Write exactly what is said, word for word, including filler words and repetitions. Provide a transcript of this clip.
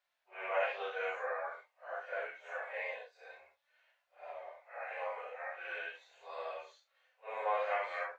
we might look over our, our coats and our pants and uh, our helmet and our boots and gloves. Well, a lot of times our